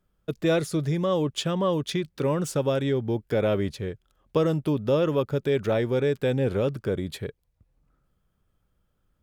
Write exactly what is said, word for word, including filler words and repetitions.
અત્યાર સુધીમાં ઓછામાં ઓછી ત્રણ સવારીઓ બુક કરાવી છે, પરંતુ દર વખતે ડ્રાઈવરે તેને રદ કરી છે.